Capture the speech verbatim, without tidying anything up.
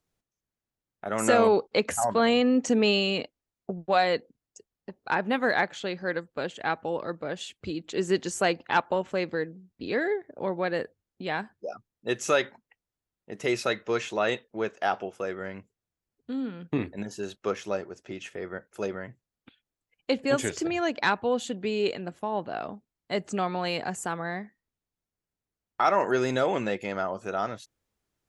I don't so know. So explain to me what, I've never actually heard of Busch Apple or Busch Peach. Is it just like apple flavored beer or what it, yeah? Yeah. It's like, it tastes like Busch Light with apple flavoring. Mm. And this is Busch Light with peach favor- flavoring. It feels to me like apple should be in the fall though. It's normally a summer. I don't really know when they came out with it, honestly.